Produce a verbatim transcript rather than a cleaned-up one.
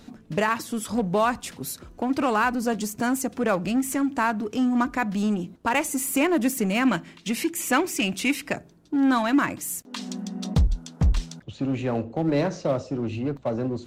Braços robóticos, controlados à distância por alguém sentado em uma cabine. Parece cena de cinema, de ficção científica? Não é mais. O cirurgião começa a cirurgia fazendo os